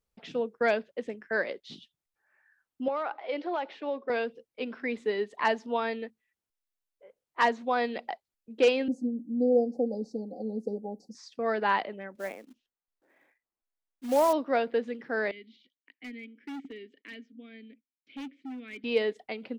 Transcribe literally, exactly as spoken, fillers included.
intellectual growth is encouraged. More intellectual growth increases as one as one gains new information and is able to store that in their brains. Moral growth is encouraged and increases as one takes new ideas and can